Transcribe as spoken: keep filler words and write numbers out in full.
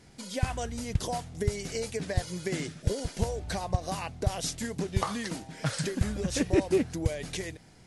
Jammerlige krop ved ikke hvad den ved. Ro på kammerat, der er styr på dit liv. Det lyder som om du er et kendt